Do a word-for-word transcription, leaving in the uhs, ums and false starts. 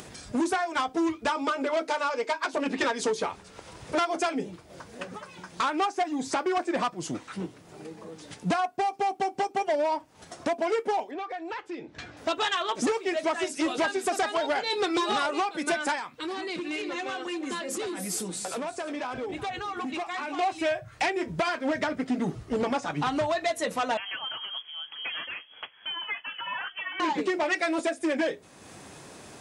Who say una pull that man they won't canal they can't ask for me picking at the social. Now go tell me. I not say you sabi what did happen to. That popo popo popo popolipo, you don't get nothing. Papa, now look, look it was it was it yourself where now rope it take time. I'm not telling me that I do. Because you know look because I not say any bad way girl picking do in mama sabi. I know way better follow. Picking but make no sense still there.